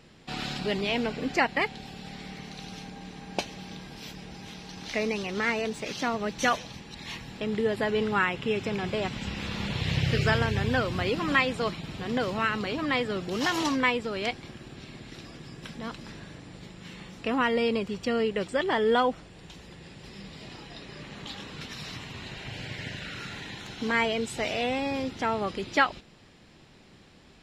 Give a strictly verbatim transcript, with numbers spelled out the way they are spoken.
Vườn nhà em nó cũng chật đấy. Cây này ngày mai em sẽ cho vào chậu, em đưa ra bên ngoài kia cho nó đẹp. Thực ra là nó nở mấy hôm nay rồi, nó nở hoa mấy hôm nay rồi, bốn năm hôm nay rồi ấy. Đó. Cái hoa lê này thì chơi được rất là lâu. Mai em sẽ cho vào cái chậu.